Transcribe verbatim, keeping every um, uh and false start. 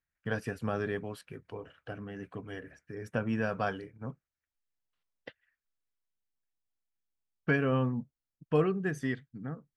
Gracias, Madre Bosque, por darme de comer. Este, esta vida vale, ¿no? Pero por un decir, ¿no?